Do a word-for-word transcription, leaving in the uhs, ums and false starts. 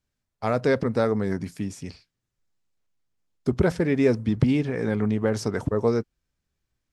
Ahora te voy a preguntar algo medio difícil. ¿Tú preferirías vivir en el universo de Juego de